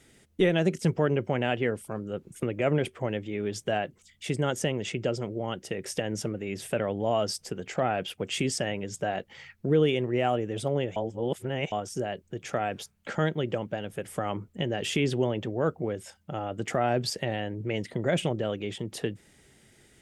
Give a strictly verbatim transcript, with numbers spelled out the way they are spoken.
Yeah, and I think it's important to point out here from the from the governor's point of view is that she's not saying that she doesn't want to extend some of these federal laws to the tribes. What she's saying is that really, in reality, there's only a handful of laws that the tribes currently don't benefit from, and that she's willing to work with uh, the tribes and Maine's congressional delegation to